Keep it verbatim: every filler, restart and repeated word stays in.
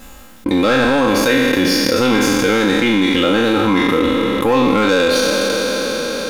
ning naine voodis täitis ja sõlmitsete ööni kinni kella neljani hommikul kolm ööde eest.